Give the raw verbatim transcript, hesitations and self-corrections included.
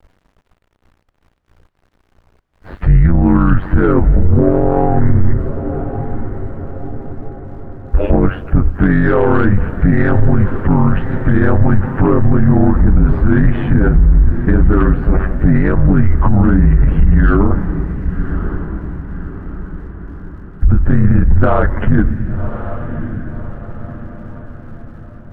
Steelers have long pushed that they are a family-first, family-friendly organization, and there's a family grade here that they did not get